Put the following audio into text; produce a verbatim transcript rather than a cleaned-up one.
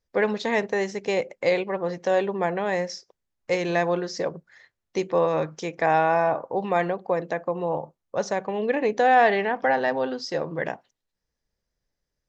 Pero mucha gente dice que el propósito del humano es eh, la evolución, tipo que cada humano cuenta como, o sea, como un granito de arena para la evolución, ¿verdad?